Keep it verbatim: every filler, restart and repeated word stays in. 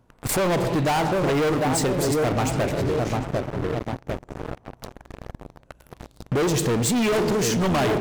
Foi uma oportunidade para eu reconhecer que preciso estar mais perto de Deus. Dois extremos. E outros no meio.